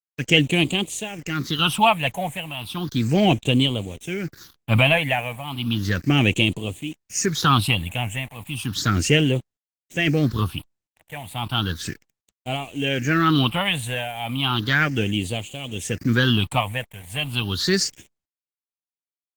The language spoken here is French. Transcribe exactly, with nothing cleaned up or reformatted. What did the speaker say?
quelqu'un, quand ils savent, quand ils reçoivent la confirmation qu'ils vont obtenir la voiture, eh ben là, ils la revendent immédiatement avec un profit substantiel. Et quand je dis un profit substantiel, là, c'est un bon profit. Okay, on s'entend là-dessus. Alors, le General Motors euh, a mis en garde les acheteurs de cette nouvelle Corvette Z zéro six